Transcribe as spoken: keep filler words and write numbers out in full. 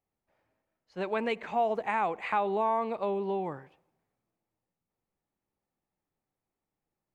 so that when they called out, "How long, O Lord?"